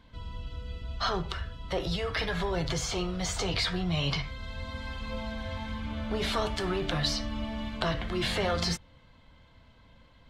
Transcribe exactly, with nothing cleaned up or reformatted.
Hope that you can avoid the same mistakes we made. We fought the Reapers, but we failed to